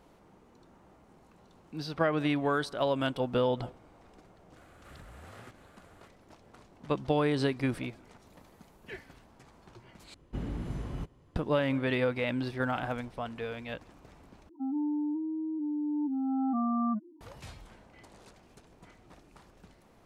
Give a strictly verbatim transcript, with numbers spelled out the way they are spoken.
This is probably the worst elemental build. But boy is it goofy. Playing video games if you're not having fun doing it.